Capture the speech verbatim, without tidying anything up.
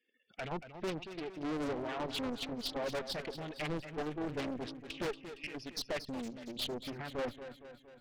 I don't, I don't think it really allows you to install that second one any further than the kit is expecting you to. So if you have a,